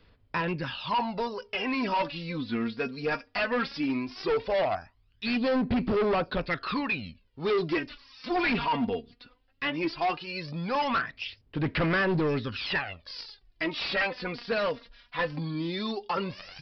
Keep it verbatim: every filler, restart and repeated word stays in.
and humble any hockey users that we have ever seen so far. Even people like Katakuri will get fully humbled, and his hockey is no match to the commanders of Shanks. And Shanks himself has new, unseen